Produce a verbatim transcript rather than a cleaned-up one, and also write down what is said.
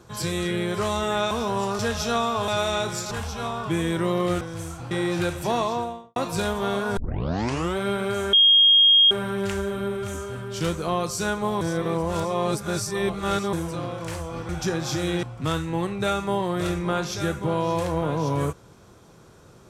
زیرا چشات بیرون دید فاطمه شد آسمون راست نصیب منو کشید من موندم و این مشک بار